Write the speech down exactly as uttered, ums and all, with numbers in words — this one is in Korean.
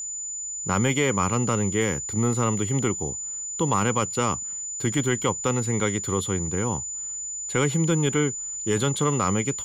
남에게 말한다는 게 듣는 사람도 힘들고 또 말해봤자 득이 될 게 없다는 생각이 들어서인데요. 제가 힘든 일을 예전처럼 남에게